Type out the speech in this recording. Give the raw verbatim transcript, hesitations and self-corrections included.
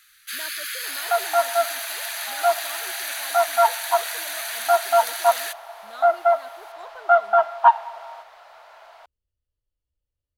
నాకొచ్చిన మార్కులను బట్టి చూస్తే నాకు కావలసిన కాలేజీలో కోర్సులలో అడ్మిషన్ దొరకదని నా మీద నాకు కోపంగా ఉంది.